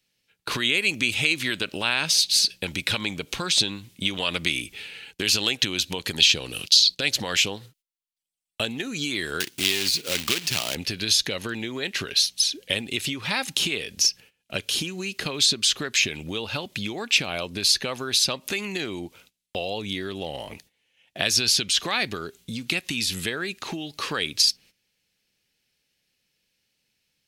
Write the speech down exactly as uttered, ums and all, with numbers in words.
Creating Behavior That Lasts and Becoming the Person You Want to Be. There's a link to his book in the show notes. Thanks, Marshall. A new year is a good time to discover new interests. And if you have kids, a KiwiCo subscription will help your child discover something new all year long. As a subscriber, you get these very cool crates